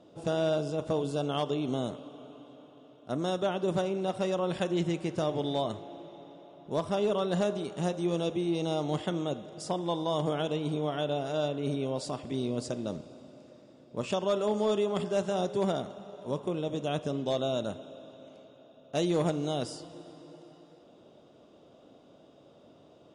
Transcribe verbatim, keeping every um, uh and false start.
فاز فوزا عظيما. أما بعد، فإن خير الحديث كتاب الله، وخير الهدي هدي نبينا محمد صلى الله عليه وعلى آله وصحبه وسلم، وشر الأمور محدثاتها، وكل بدعة ضلالة. أيها الناس،